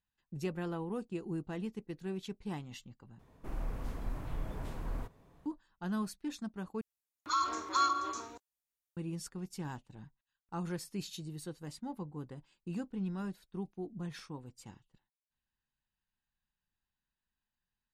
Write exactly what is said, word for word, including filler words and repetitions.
где брала уроки у Ипполита Петровича Прянишникова. Она успешно проходит Мариинского театра, а уже с тысяча девятьсот восьмого года ее принимают в труппу Большого театра.